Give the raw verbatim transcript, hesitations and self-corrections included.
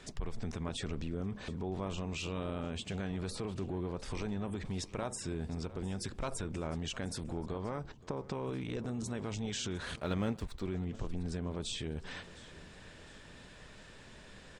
Sporo w tym temacie robiłem, bo uważam, że ściąganie inwestorów do Głogowa, tworzenie nowych miejsc pracy, zapewniających pracę dla mieszkańców Głogowa, to, to jeden z najważniejszych elementów, którymi powinny zajmować się